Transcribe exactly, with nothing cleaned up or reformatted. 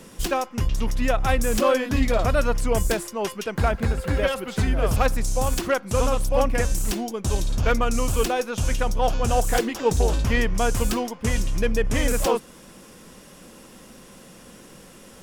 starten, such dir eine neue Liga. Wandert dazu am besten aus mit deinem kleinen Penis wie wär's mit China. Es heißt nicht Spawn Crappen, sondern Spawn Captain, du Hurensohn. Wenn man nur so leise spricht, dann braucht man auch kein Mikrofon. Geh mal zum Logopäden, nimm den Penis aus